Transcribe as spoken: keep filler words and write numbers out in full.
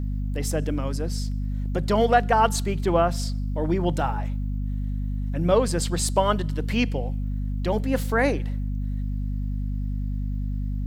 they said to Moses, "but don't let God speak to us, or we will die." And Moses responded to the people, "Don't be afraid.